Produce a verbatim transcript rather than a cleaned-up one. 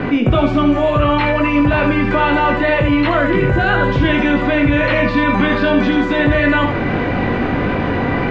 Throw some water on him, let me find out that he work. Trigger finger itching, bitch, I'm juicing and I'm